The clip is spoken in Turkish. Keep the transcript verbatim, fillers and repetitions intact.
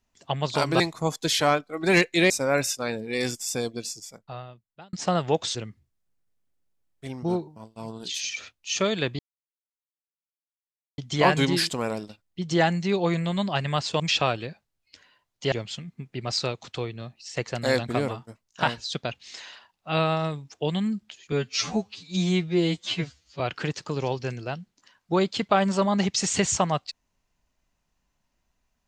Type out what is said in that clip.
Ha, Amazon'da. Blink of the Shelter. Bir de Erased seversin aynen. Erased'ı sevebilirsin sen. Aa, ben sana Vox derim. Bilmiyorum Bu vallahi onun için. ş- şöyle bir Ama D and D duymuştum herhalde. bir D and D oyununun animasyonmuş hali. Diyor musun? Bir masa kutu oyunu Evet seksenlerden biliyorum. kalma. biliyorum. Heh, Aynen. süper. Aa, onun böyle çok iyi bir ekip var. Critical Role denilen. Bu ekip aynı zamanda hepsi ses sanatçısı.